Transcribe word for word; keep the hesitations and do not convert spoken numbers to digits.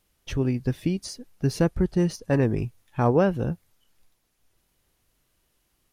eventually defeats the Separatist enemy, however.